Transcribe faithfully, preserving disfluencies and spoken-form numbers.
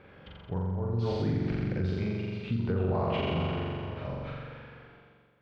were more asleep as angels keep their watch at night.